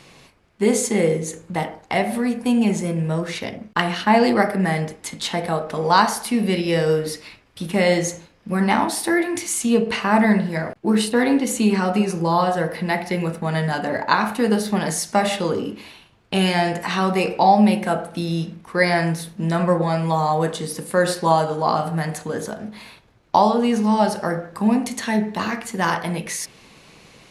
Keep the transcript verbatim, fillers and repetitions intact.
This is that everything is in motion. I highly recommend to check out the last two videos because we're now starting to see a pattern here. We're starting to see how these laws are connecting with one another, after this one especially, and how they all make up the grand number one law, which is the first law, the law of mentalism. All of these laws are going to tie back to that and ex